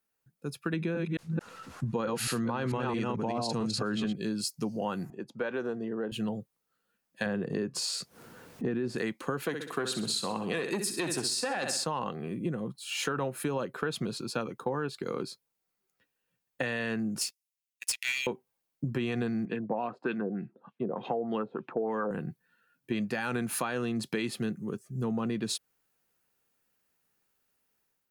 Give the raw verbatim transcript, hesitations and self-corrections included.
that's pretty good. But for my money, the Milestones version is the one. It's better than the original, and it's it is a perfect Christmas song. And it's it's a sad song, you know. Sure don't feel like Christmas is how the chorus goes, and it's about being in, in Boston and, you know, homeless or poor and being down in Filene's basement with no money to